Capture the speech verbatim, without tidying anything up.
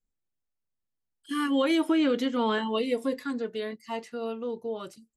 哎，我也会有这种哎，我也会看着别人开车路过，